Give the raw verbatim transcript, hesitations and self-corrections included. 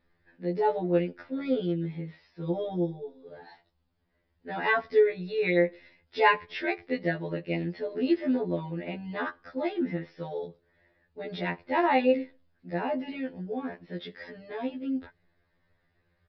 The devil wouldn't claim his soul. Now after a year, Jack tricked the devil again to leave him alone and not claim his soul. When Jack died, God didn't want such a conniving person.